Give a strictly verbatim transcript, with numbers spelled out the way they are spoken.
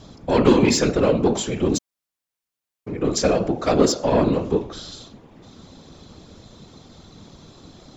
Although we center on books, we don't we don't sell our book covers or notebooks.